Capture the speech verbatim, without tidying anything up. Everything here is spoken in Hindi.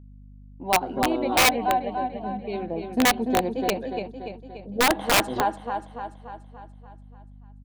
वाह ये बेटा मैं पूछूंगा ठीक है। What has